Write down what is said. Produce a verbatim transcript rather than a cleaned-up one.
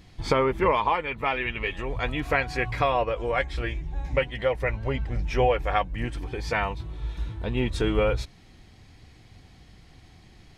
So if you're a high net value individual and you fancy a car that will actually make your girlfriend weep with joy for how beautiful it sounds, and you to uh,